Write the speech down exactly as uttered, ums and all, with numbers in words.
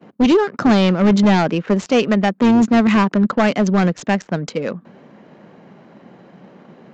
We do not claim originality for the statement that things never happen quite as one expects them to.